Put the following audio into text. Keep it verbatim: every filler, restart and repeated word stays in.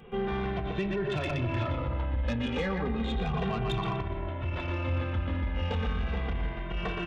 Finger tighten cover, and the air release valve on top.